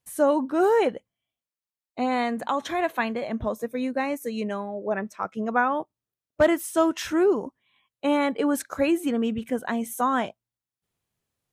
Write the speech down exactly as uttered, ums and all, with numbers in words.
So good. And I'll try to find it and post it for you guys so you know what I'm talking about. But it's so true. And it was crazy to me because I saw it